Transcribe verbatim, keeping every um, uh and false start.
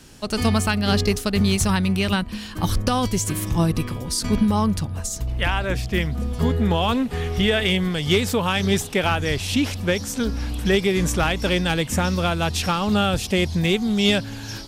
Der Thomas Angerer steht vor dem Jesuheim in Girland. Auch dort ist die Freude groß. Guten Morgen, Thomas. Ja, das stimmt. Guten Morgen. Hier im Jesuheim ist gerade Schichtwechsel. Pflegedienstleiterin Alexandra Latschrauner steht neben mir.